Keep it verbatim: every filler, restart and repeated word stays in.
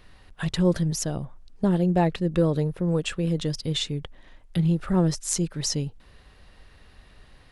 I told him so, nodding back to the building from which we had just issued, and he promised secrecy.